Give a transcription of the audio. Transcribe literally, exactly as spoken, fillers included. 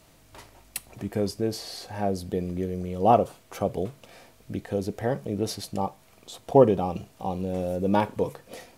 because this has been giving me a lot of trouble, because apparently this is not supported on, on the, the MacBook.